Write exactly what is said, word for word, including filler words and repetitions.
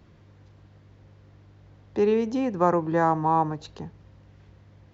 переведи два рубля мамочке